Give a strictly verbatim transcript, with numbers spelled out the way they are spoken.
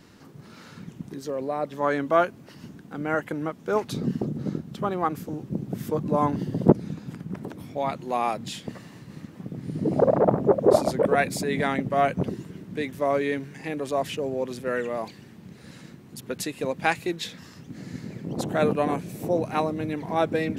These are a large volume boat, American built, twenty-one foot long, quite large. This is a great seagoing boat, big volume, handles offshore waters very well. This particular package is cradled on a full aluminium I-beam